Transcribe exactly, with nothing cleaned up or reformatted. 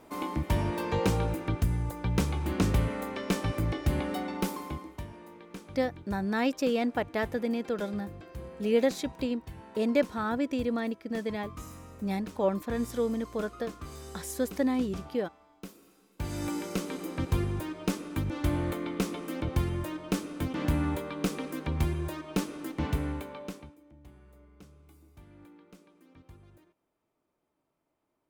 നന്നായി ചെയ്യാൻ പറ്റാത്തതിനെ തുടർന്ന് ലീഡർഷിപ്പ് ടീം എൻറെ ഭാവി തീരുമാനിക്കുന്നതിനാൽ ഞാൻ കോൺഫറൻസ് റൂമിന് പുറത്ത് അസ്വസ്ഥനായി ഇരിക്കുകാ.